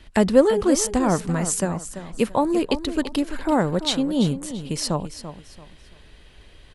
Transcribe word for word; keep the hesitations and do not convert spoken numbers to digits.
I'd willingly starve myself, if only it would give her what she needs, he thought.